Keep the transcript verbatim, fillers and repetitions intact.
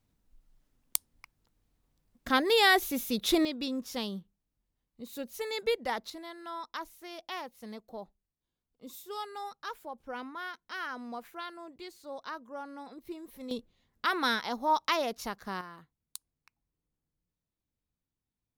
Kanea sisi twene bi nkyɛn. Nsutene bi da twene no ase ɛretene kɔ. Nsuo no afɔ prama a mmɔfra no di so agorɔ no mfimfini ama ɛhɔ ayɛ kyakaa.